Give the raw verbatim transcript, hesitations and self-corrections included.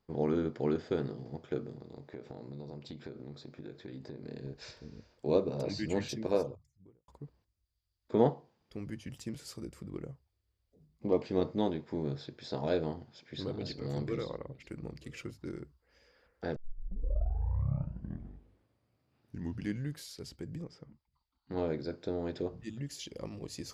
Pour le, pour le fun, en club, donc, euh, enfin, dans un petit club, donc c'est plus d'actualité, mais ouais, bah Ton but sinon, je sais ultime, ce serait pas. d'être footballeur, quoi. Comment? Ton but ultime, ce serait d'être footballeur. Bah plus maintenant, du coup, euh, c'est plus un rêve, hein. C'est plus Bah, me un, dis c'est pas moins un but. footballeur, alors. Je te demande quelque chose de... Ouais, Immobilier de luxe, ça, ça peut être bien, ça. ouais, exactement, et toi? Immobilier de luxe, j'ai- ah, moi aussi,